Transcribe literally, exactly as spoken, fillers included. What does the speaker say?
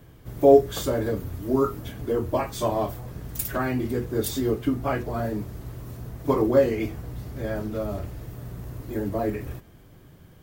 folks that have worked their butts off trying to get this C O two pipeline put away, and uh, you're invited.